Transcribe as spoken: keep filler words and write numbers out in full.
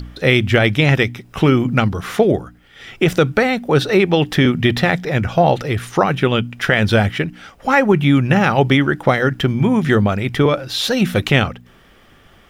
A gigantic clue number four. If the bank was able to detect and halt a fraudulent transaction, why would you now be required to move your money to a safe account?